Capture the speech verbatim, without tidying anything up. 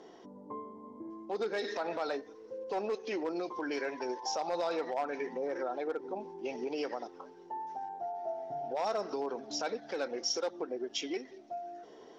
புதுகை பண்பலை தொண்ணூத்தி ஒன்னு புள்ளி இரண்டு சமுதாய வானொலி நேயர்கள் அனைவருக்கும் என் இனிய வணக்கம். வாரந்தோறும் சனிக்கிழமை சிறப்பு நிகழ்ச்சியில்